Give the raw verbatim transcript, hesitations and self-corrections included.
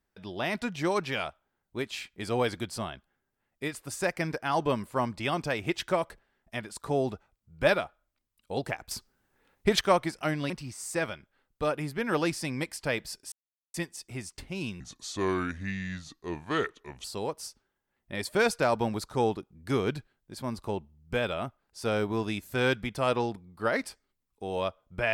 Atlanta, Georgia, which is always a good sign. It's the second album from Deontay Hitchcock, and it's called Better, all caps. Hitchcock is only twenty-seven, but he's been releasing mixtapes since his teens, so he's a vet of sorts. Now, his first album was called Good, this one's called Better, so will the third be titled Great or Bad?